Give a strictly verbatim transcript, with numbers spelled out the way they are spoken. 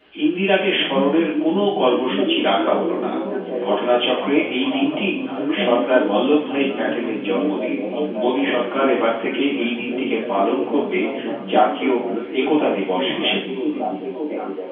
ইন্দিরাকে স্মরণের কোনো কর্মসূচি রাখা হলো না। ঘটনাচক্রে এই দিনটি সরদার বল্লভভাই প্যাটেলের জন্মদিন। মোদী সরকার এবার থেকে এই দিনটিকে পালন করবে জাতীয় একতা দিবস হিসেবে।